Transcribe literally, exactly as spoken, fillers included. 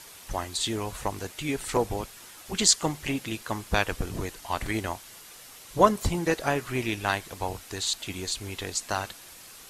point zero from the D F robot, which is completely compatible with Arduino. One thing that I really like about this T D S meter is that